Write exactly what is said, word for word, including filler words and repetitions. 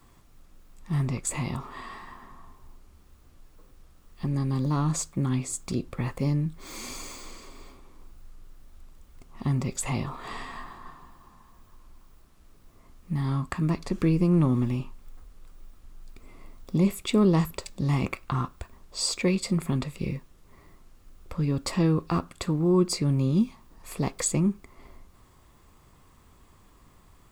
And exhale. And then a last nice deep breath in. And exhale. Now come back to breathing normally. Lift your left leg up straight in front of you. Pull your toe up towards your knee, flexing.